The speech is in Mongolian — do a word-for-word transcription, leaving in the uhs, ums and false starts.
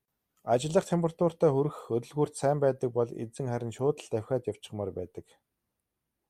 Ажиллах температуртаа хүрэх хөдөлгүүрт сайн байдаг бол эзэн харин шууд л давхиад явчихмаар байдаг.